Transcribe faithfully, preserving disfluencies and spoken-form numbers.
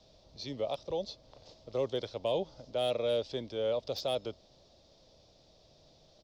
Dat zien we achter ons, het rood-witte gebouw. Daar, uh, vindt, uh, of daar staat de